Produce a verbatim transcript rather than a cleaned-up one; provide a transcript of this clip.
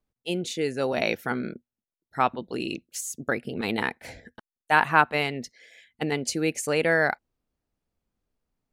inches away from probably breaking my neck. That happened. And then two weeks later,